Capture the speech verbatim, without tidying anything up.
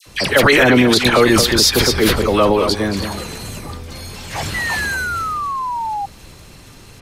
Like every enemy was coded specifically for the level it was in.